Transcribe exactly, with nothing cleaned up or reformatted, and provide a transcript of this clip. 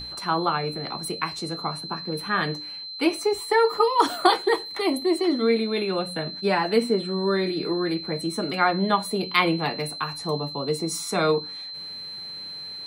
tell lies, and it obviously etches across the back of his hand. This is so cool. I love this. This is really, really awesome. Yeah, this is really, really pretty. Something I've not seen anything like this at all before. This is so